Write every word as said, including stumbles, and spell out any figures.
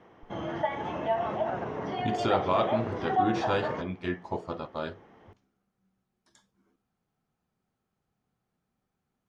Wie zu erwarten, hat der Ölscheich einen Geldkoffer dabei.